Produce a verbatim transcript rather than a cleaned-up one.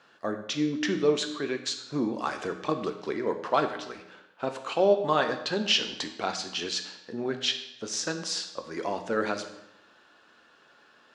are due to those critics who, either publicly or privately, have called my attention to passages in which the sense of the author has